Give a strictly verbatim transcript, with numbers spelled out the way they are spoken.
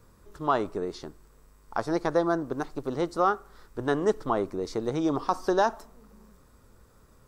مايجريشن. عشان هيك دايما بنحكي في الهجرة بدنا النت مايجريشن اللي هي محصلة